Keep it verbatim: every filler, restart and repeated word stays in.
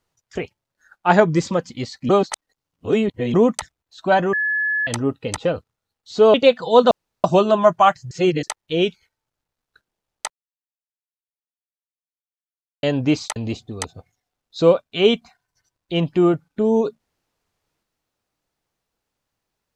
three. I hope this much is close. We root, square root and root cancel. So we take all the whole number parts, say it is eight and this and this two also. So eight into two